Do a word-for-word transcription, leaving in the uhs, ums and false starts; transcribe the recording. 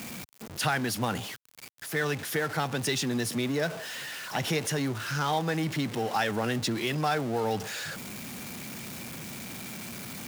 Time is money. Fairly fair compensation in this media. I can't tell you how many people I run into in my world